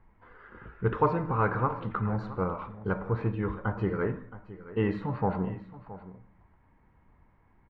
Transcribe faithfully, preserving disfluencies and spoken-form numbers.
Le troisième paragraphe qui commence par la procédure intégrée est sans changement.